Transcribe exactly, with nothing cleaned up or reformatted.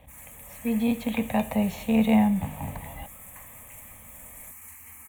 свидетели пятая серия